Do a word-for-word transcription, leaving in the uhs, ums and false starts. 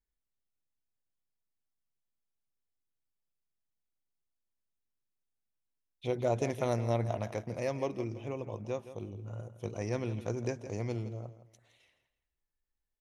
شجعتني فعلا ان انا ارجع. انا كانت من الايام برضو الحلوه اللي بقضيها في ال... في الايام اللي فاتت ديت، ايام ال...